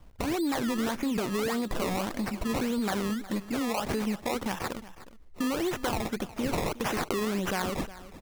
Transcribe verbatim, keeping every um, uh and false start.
Ahmed did nothing but rearing a Torah and competing with money and a few watches and a forecaster. He made his balls with a fierce suspicious gleam in his eyes.